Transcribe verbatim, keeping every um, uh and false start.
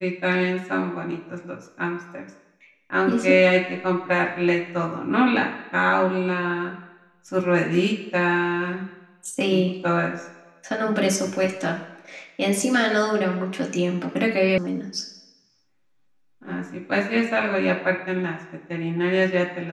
Sí, también son bonitos los hámsters, Y eso, aunque hay que comprarle todo, ¿no? La jaula, su ruedita y sí, todo eso. son un presupuesto. Y encima no dura mucho tiempo, creo que vive menos. Así pues sí es algo y aparte en las veterinarias ya te lo